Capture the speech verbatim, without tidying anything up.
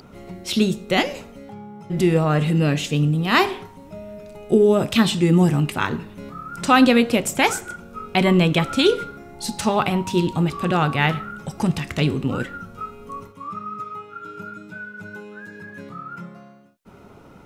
sliten, du har humörsvingningar och kanske du är morgonkvalm. Ta en graviditetstest. Är den negativ så ta en till om ett par dagar och kontakta jordmor.